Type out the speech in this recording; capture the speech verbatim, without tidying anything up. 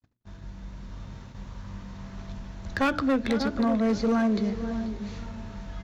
как выглядит новая зеландия